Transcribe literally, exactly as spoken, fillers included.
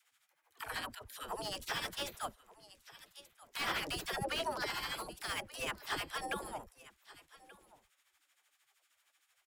ฝึกมีท่าที่สุดแต่หากดิฉันวิ่งแล้วเกิดเหยียบชายผ้านุ่ง